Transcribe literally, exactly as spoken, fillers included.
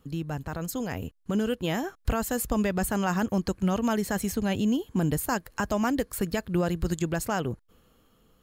di bantaran sungai. Menurutnya, proses pembebasan lahan untuk normalisasi sungai ini mendesak atau mandek sejak dua ribu tujuh belas lalu.